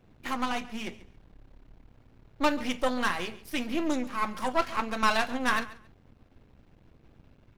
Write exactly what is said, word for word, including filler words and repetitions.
ทำอะไรผิดมันผิดตรงไหนสิ่งที่มึงทำเขาก็ทำกันมาแล้วทั้งนั้น